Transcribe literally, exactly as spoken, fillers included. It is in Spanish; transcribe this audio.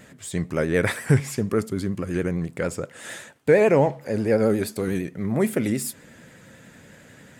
sin playera. Siempre estoy sin playera en mi casa. Pero el día de hoy estoy muy feliz.